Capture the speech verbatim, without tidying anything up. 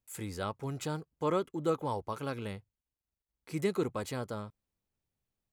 फ्रिजा पोंदच्यान परत उदक व्हांवपाक लागलें. कितें करपाचें आतां?